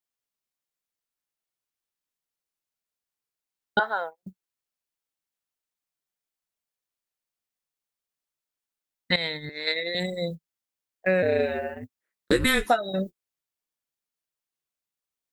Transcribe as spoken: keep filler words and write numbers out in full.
Aham. É. É. Quindi